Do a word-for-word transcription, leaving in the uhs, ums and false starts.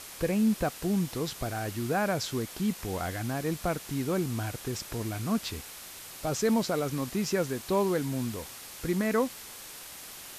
treinta puntos para ayudar a su equipo a ganar el partido el martes por la noche. Pasemos a las noticias de todo el mundo. Primero,